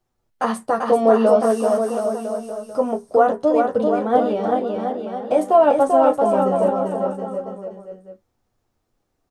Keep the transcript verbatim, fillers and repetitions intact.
hasta como los, como cuarto de primaria. Esto habrá pasado como desde